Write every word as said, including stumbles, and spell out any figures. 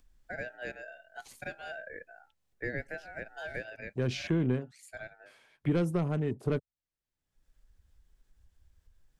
Ya şöyle biraz da hani